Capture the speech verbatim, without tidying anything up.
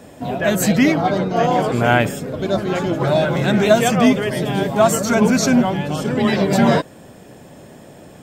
L C D. Nice. And the L C D does transition to